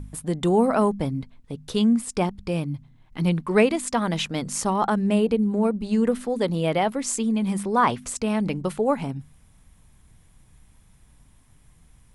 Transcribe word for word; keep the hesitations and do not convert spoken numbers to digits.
As the door opened, the king stepped in, and in great astonishment saw a maiden more beautiful than he had ever seen in his life standing before him.